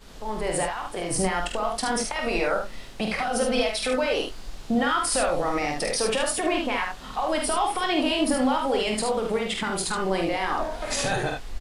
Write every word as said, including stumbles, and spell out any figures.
is now twelve tons heavier because of the extra weight. Not so romantic. So just to recap, oh, it's all fun and games and lovely until the bridge comes tumbling down.